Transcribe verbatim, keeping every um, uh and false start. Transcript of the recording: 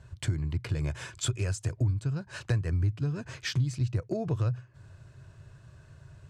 tönende Klänge. Zuerst der untere, dann der mittlere, schließlich der obere.